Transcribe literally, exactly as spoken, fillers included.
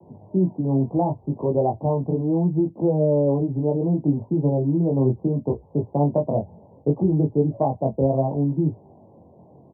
Sì, sì, un classico della country music, eh, originariamente incisa nel millenovecentosessantatré e qui invece rifatta per un disco